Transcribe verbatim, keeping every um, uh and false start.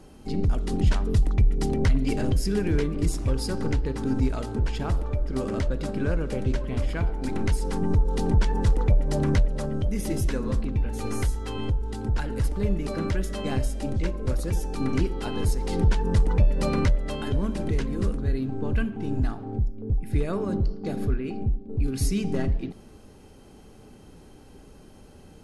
output shaft, and the auxiliary ring is also connected to the output shaft through a particular rotating crankshaft mechanism. This is the working process. I'll explain the compressed gas intake process in the other section. I want to tell you a very important thing now. If you have watched carefully, you'll see that it